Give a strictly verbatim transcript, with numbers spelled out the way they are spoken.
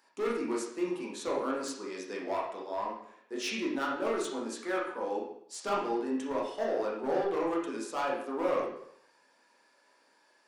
Dorothy was thinking so earnestly as they walked along that she did not notice when the Scarecrow stumbled into a hole and rolled over to the side of the road.